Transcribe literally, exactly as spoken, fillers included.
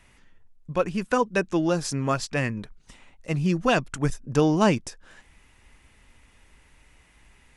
But he felt that the lesson must end, and he wept with delight.